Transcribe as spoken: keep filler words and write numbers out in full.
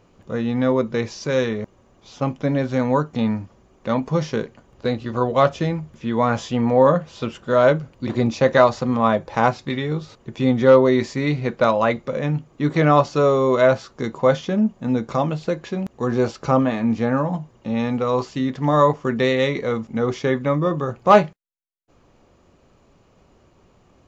But you know what they say, if something isn't working, don't push it. Thank you for watching. If you want to see more, subscribe. You can check out some of my past videos. If you enjoy what you see, hit that like button. You can also ask a question in the comment section or just comment in general. And I'll see you tomorrow for day eight of No Shave November. Bye!